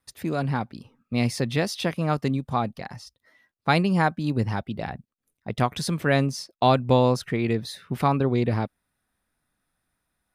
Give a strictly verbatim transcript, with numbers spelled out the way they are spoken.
Feel unhappy? May I suggest checking out the new podcast, Finding Happy with Happy Dad? I talked to some friends, oddballs, creatives who found their way to happiness.